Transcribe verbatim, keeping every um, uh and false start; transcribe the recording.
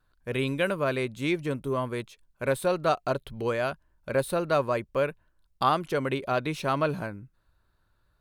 ਰੀਂਗਣ ਵਾਲੇ ਜੀਵ ਜੰਤੂਆਂ ਵਿੱਚ ਰਸਲ ਦਾ ਅਰਥ ਬੋਆ, ਰਸਲ ਦਾ ਵਾਈਪਰ, ਆਮ ਚਮੜੀ ਆਦਿ ਸ਼ਾਮਲ ਹਨ।